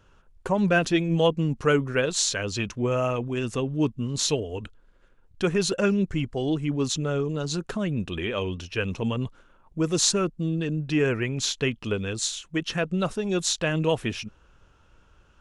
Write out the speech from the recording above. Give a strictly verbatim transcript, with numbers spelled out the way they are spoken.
combating modern progress, as it were, with a wooden sword. To his own people he was known as a kindly old gentleman, with a certain endearing stateliness which had nothing of stand-offish.